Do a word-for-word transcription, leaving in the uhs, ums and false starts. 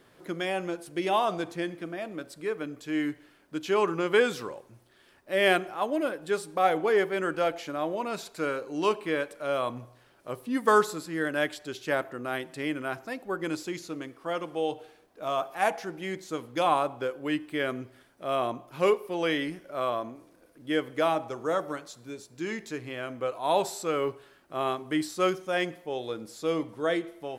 commandments beyond the Ten Commandments given to the children of Israel. And I want to, just by way of introduction, I want us to look at um, a few verses here in Exodus chapter nineteen, and I think we're going to see some incredible uh, attributes of God that we can um, hopefully um, give God the reverence that's due to Him, but also um, be so thankful and so grateful